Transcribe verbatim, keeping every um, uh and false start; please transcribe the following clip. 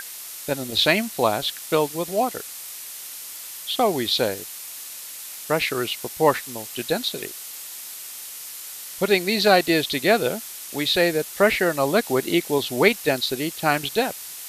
than in the same flask filled with water. So we say, pressure is proportional to density. Putting these ideas together, we say that pressure in a liquid equals weight density times depth.